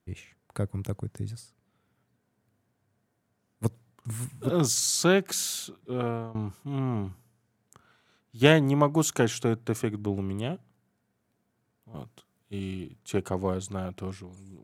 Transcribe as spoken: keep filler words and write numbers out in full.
вещь. Как вам такой тезис? Вот, вот. Секс... Э, м- я не могу сказать, что этот эффект был у меня. Вот. И те, кого я знаю, тоже